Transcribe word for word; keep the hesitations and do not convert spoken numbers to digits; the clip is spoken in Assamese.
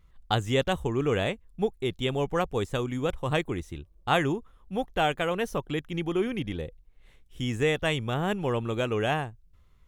আজি এটা সৰু ল'ৰাই মোক এ টি এম.ৰ পৰা পইচা উলিওৱাত সহায় কৰিছিল আৰু মোক তাৰ কাৰণে চকলেট কিনিবলৈও নিদিলে। সি যে এটা ইমান মৰমলগা ল'ৰা।